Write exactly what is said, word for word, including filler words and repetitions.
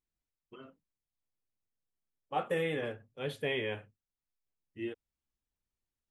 Mas tem, né? Mas tem, é.